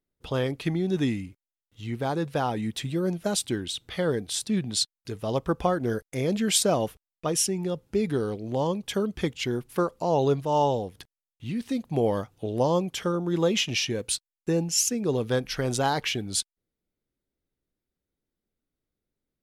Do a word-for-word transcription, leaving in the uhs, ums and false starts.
Plan community. You've added value to your investors, parents, students, developer partner, and yourself by seeing a bigger long-term picture for all involved. You think more long-term relationships than single-event transactions.